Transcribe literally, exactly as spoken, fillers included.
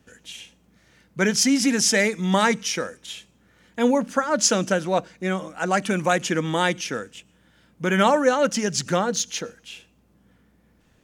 church. But it's easy to say, my church. And we're proud sometimes. Well, you know, I'd like to invite you to my church. But in all reality, it's God's church.